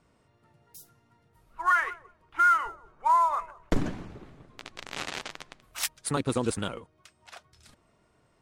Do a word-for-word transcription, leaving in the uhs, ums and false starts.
Three, two, one. Snipers on the snow.